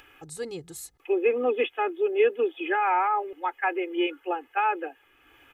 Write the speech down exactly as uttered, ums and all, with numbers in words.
Estados Unidos. Inclusive, nos Estados Unidos já há uma academia implantada